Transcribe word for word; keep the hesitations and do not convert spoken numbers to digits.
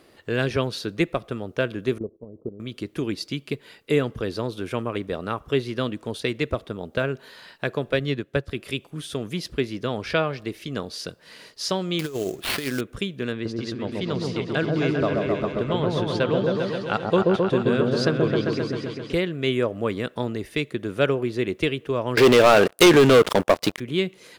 L'Agence départementale de développement économique et touristique est en présence de Jean-Marie Bernard, président du conseil départemental, accompagné de Patrick Ricou, son vice-président en charge des finances. cent mille euros, c'est le prix de l'investissement financier alloué par le département à ce salon à haute teneur symbolique. Quel meilleur moyen, en effet, que de valoriser les territoires en général et le nôtre en particulier